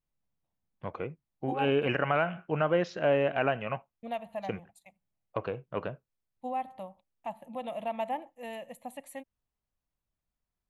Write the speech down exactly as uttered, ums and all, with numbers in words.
Ok. U- eh, el Cuarto, Ramadán una vez eh, al año, ¿no? una vez al año, Siempre. sí. Ok, ok. Cuarto, hace- bueno, Ramadán, eh, estás exento.